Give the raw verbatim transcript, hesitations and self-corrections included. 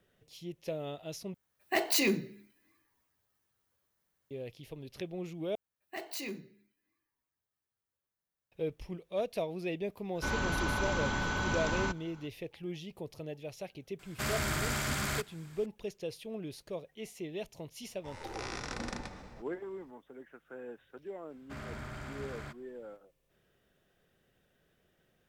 qui est un, un centre euh, qui forme de très bons joueurs. Euh, poule haute, alors vous avez bien commencé dans ce soir, euh, beaucoup d'arrêts, mais défaite logique contre un adversaire qui était plus fort. Vous faites une bonne prestation, le score est sévère, trente-six à vingt-trois. Oui, oui, bon, on savait que ça serait, ça serait dur, hein, à jouer. Euh,